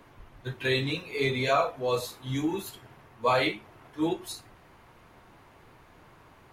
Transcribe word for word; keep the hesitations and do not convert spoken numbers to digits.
The training area was used by troops.